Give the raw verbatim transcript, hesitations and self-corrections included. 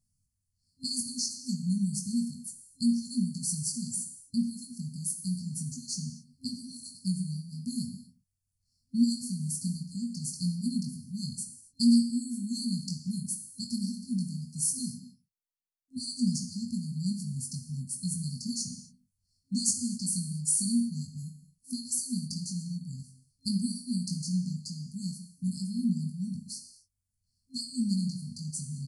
发生生理能量消耗感，因它们的性 stress, increasing focus and concentration, and promoting overall well-being. Mindfulness can be practiced in many different ways, and there are a variety of techniques that can help you develop this skill. One of the most popular mindfulness techniques is meditation. This practice involves sitting quietly, focusing your attention on your breath, and bringing your attention back to your breath whenever your mind wanders. There are many different types of meditation.